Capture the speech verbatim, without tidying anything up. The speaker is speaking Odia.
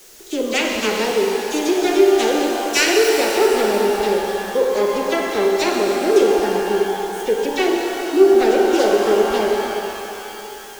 ଚୁଡ଼ା ଖାଇବାରୁ ଚିନିତରି ଖାଇ ଆଳୁ ସ୍ୱାଦ ଭଲ ହୋଇଥାଏ ଓ ଅଧିକ ଟଙ୍କା ମଧ୍ୟ ନେଇଥାନ୍ତି। ସେଥିପାଇଁ ମୁଁ ଘରେ ତିଆରି କରିଥାଏ।